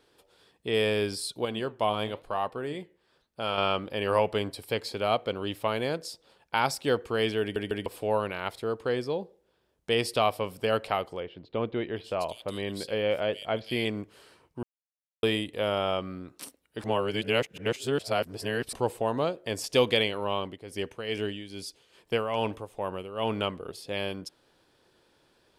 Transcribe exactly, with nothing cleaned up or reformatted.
is when you're buying a property um, and you're hoping to fix it up and refinance, ask your appraiser to do before and after appraisal based off of their calculations. Don't do it yourself. I mean, I, I, I've seen really um, more pro forma and still getting it wrong because the appraiser uses their own pro forma, their own numbers. And